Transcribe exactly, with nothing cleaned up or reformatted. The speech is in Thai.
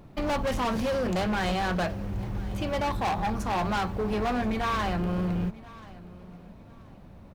เราไปซ้อมที่อื่นได้ไหมอ่ะแบบที่ไม่ต้องขอห้องซ้อมอ่ะกูคิดว่ามันไม่ได้อ่ะมึง